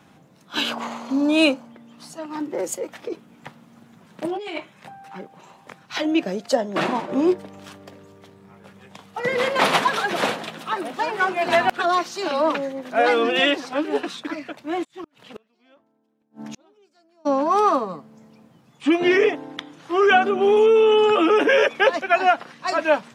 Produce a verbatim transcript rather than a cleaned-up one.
아이고. 언니. 불쌍한 내 새끼. 언니. 아이고. 할미가 있잖니. 응? 얼른 일로 나가서. 아이고. 생각해 내가 다 왔어. 아유 어머니. 왜 술을 이렇게. 중기잖요. 중기. 우리 아들. 가자. 가자.